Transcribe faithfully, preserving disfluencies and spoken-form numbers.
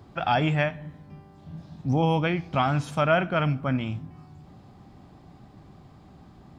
आई है वो हो गई ट्रांसफरर कंपनी,